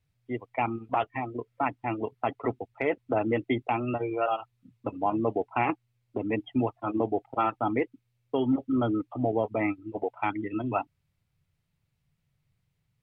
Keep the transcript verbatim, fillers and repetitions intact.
ជាប្រកម្មបើកហាងលក់សាច់ហាងលក់សាច់គ្រប់ប្រភេទដែលមានទីតាំងនៅតំបន់ Noble Park ដែលមានឈ្មោះថា Noble Plaza Summit ទល់មុខនឹង Commonwealth Bank Noble Park យើងហ្នឹងបាទ